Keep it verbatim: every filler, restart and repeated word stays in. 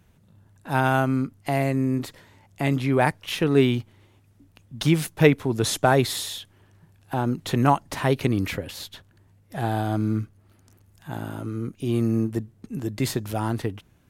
um, and and you actually give people the space um, to not take an interest um, um, in the the disadvantaged